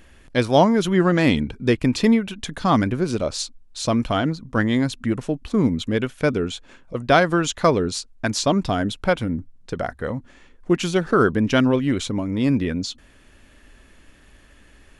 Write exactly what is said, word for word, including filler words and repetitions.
As long as we remained, they continued to come and visit us, sometimes bringing us beautiful plumes made of feathers of divers colors, and sometimes petun tobacco, which is a herb in general use among the Indians.